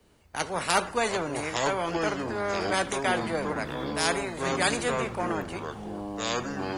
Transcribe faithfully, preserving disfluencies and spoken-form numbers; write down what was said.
आपको हाफ कह जाऊनी अंतर्घाती कार्य एगुड़ा तारी जानी कौन अच्छी